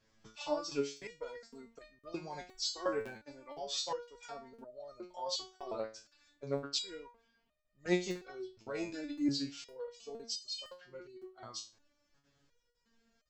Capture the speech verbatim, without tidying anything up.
positive feedback loop that you really want to get started in. And it all starts with having, number one, an awesome product, and number two, make it as brain dead easy for affiliates to start promoting you as